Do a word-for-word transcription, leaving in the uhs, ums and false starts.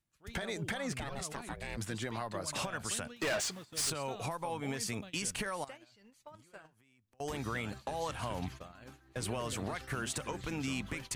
Penny, Penny's got missed tougher games than Jim Harbaugh's. one hundred percent. Yes. So Harbaugh will be missing East Carolina, Bowling Green, all at home, as well as Rutgers to open the Big Ten.